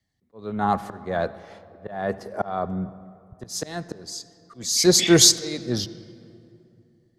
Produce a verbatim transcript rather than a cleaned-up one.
People to not forget that um, DeSantis, whose sister state is